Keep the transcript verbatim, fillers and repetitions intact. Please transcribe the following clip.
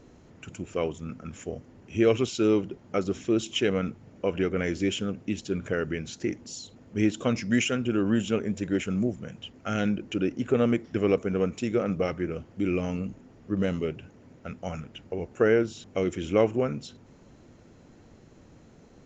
to two thousand four. He also served as the first chairman of the Organization of Eastern Caribbean States. His contribution to the regional integration movement and to the economic development of Antigua and Barbuda be long remembered and honored. Our prayers are with his loved ones